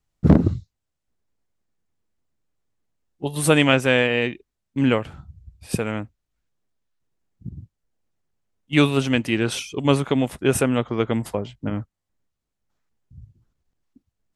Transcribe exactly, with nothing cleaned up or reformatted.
O dos animais é melhor, sinceramente. E o das mentiras, mas o camuf... esse é melhor que o da camuflagem, não é?